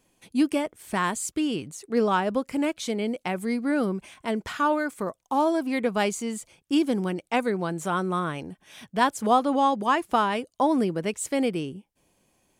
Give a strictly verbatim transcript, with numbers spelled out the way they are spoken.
You get fast speeds, reliable connection in every room, and power for all of your devices, even when everyone's online. That's wall-to-wall Wi-Fi, only with Xfinity.